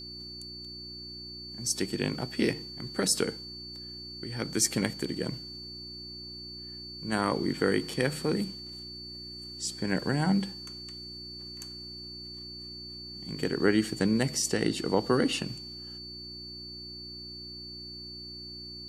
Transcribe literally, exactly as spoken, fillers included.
and stick it in up here, and presto, we have this connected again. Now we very carefully spin it round and get it ready for the next stage of operation.